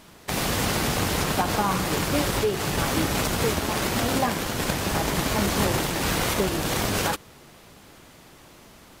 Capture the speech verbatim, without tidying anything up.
Và còn những cái việc mà tôi cảm thấy là thành phố thì